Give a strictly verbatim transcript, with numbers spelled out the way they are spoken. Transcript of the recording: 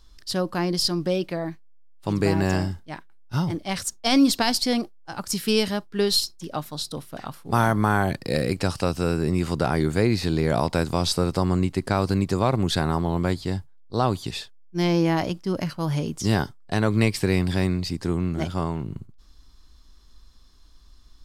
Zo kan je dus zo'n beker van binnen. Water, ja. Oh. En echt en je spijsvertering activeren plus die afvalstoffen afvoeren. Maar, maar eh, ik dacht dat uh, in ieder geval de Ayurvedische leer altijd was dat het allemaal niet te koud en niet te warm moet zijn. Allemaal een beetje lauwtjes. Nee, ja, ik doe echt wel heet. Ja, en ook niks erin, geen citroen, nee. Gewoon.